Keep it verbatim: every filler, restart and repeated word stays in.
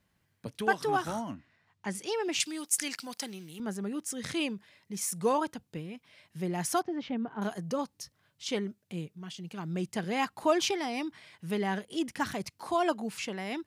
פתוח, פתוח. נכון. אז אם הם השמיעו צליל כמו תנינים, אז הם היו צריכים לסגור את הפה, ולעשות איזה שהם הרעדות של אה, מה שנקרא, מיתרי הקול שלהם, ולהרעיד ככה את כל הגוף שלהם,